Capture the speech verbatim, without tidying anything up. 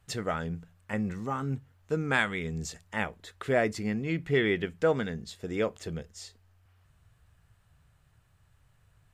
to Rome and run the Marians out, creating a new period of dominance for the Optimates.